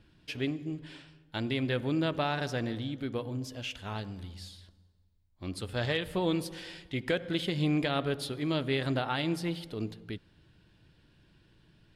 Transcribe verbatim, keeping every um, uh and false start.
schwinden, an dem der Wunderbare seine Liebe über uns erstrahlen ließ. Und so verhelfe uns die göttliche Hingabe zu immerwährender Einsicht und Be-